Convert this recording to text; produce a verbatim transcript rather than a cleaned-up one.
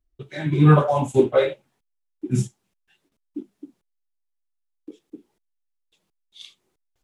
So tan b naught upon four pi is